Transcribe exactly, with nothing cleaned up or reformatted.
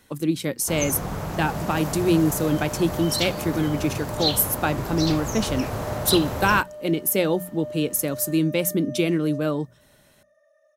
of the research says that by doing so and by taking steps, you're going to reduce your costs by becoming more efficient. So that in itself will pay itself. So the investment generally will